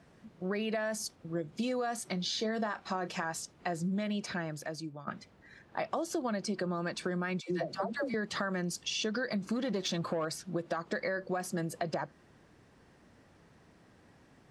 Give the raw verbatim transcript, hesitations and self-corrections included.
rate us, review us, and share that podcast as many times as you want. I also want to take a moment to remind you that Doctor Vera Tarman's Sugar and Food Addiction course with Doctor Eric Westman's Adapt